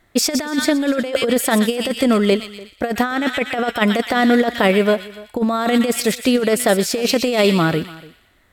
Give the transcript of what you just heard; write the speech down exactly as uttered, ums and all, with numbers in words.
വിശദാംശങ്ങളുടെ ഒരു സങ്കേതത്തിനുള്ളിൽ പ്രധാനപ്പെട്ടവ കണ്ടെത്താനുള്ള കഴിവ് കുമാറിന്റെ സൃഷ്ടിയുടെ സവിശേഷതയായി മാറി.